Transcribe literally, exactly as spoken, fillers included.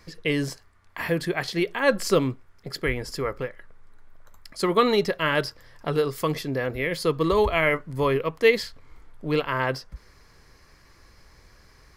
is how to actually add some experience to our player. So we're going to need to add a little function down here. So below our void update, we'll add